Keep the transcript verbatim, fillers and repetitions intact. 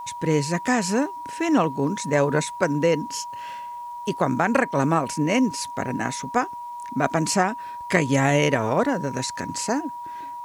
Després a casa fent alguns deures pendents. I quan van reclamar els nens per anar a sopar, va pensar que ja era hora de descansar.